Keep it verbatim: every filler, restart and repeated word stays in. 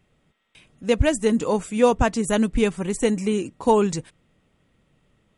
The president of your party, ZANU-P F, recently called